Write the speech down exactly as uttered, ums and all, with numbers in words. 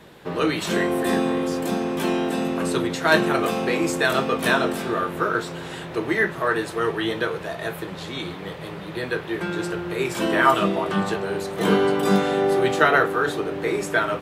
Low E string for your bass. So we tried kind of a bass down, up, up, down, up through our verse. The weird part is where we end up with that F and G, and, and you'd end up doing just a bass down, up on each of those chords. So we tried our verse with a bass down, up.